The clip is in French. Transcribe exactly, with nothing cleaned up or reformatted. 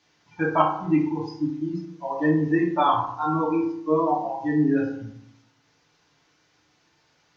Il fait partie des courses cyclistes organisées par Amaury Sport Organisation.